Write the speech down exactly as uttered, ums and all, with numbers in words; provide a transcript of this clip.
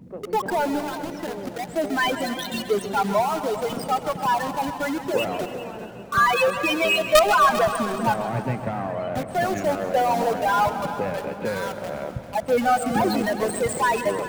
Tocando dessas mais antigas, famosas, eles só tocaram Californication. Aí eu fiquei meio bolada, assim, sabe? Não foi um show tão legal. Aí, nossa, imagina, você sair daqui